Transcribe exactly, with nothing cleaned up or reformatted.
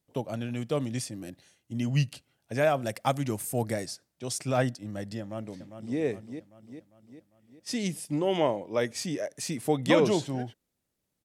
talk, and then they will tell me, listen, man, in a week, I just have like average of four guys just slide in my D M random. random yeah, random, yeah, random, yeah, random, yeah, yeah. See, it's normal. Like, see, see for girls. No joke,